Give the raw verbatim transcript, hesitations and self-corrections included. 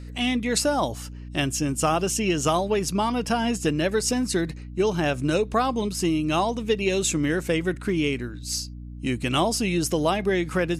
and yourself. And since Odysee is always monetized and never censored, you'll have no problem seeing all the videos from your favorite creators. You can also use the library credits